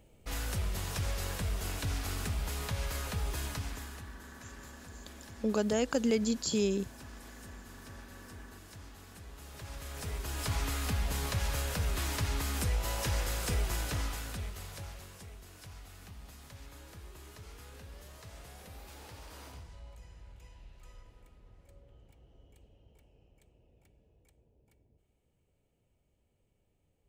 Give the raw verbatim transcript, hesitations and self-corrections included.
Угадайка для детей.